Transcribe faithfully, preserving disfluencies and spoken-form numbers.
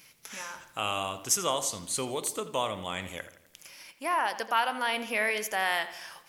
Yeah. Uh, this is awesome. So what's the bottom line here? Yeah, the bottom line here is that